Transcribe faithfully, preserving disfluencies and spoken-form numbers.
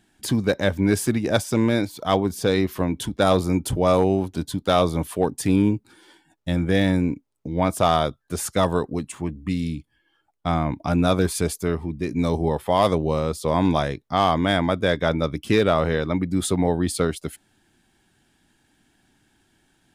to the ethnicity estimates, I would say from two thousand twelve to two thousand fourteen. And then once I discovered which would be um, another sister who didn't know who her father was. So I'm like, ah, man, my dad got another kid out here. Let me do some more research to